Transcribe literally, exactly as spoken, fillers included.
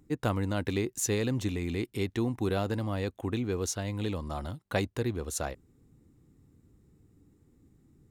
തമിഴ്നാട്ടിലെ സേലം ജില്ലയിലെ ഏറ്റവും പുരാതനമായ കുടിൽ വ്യവസായങ്ങളിലൊന്നാണ് കൈത്തറി വ്യവസായം.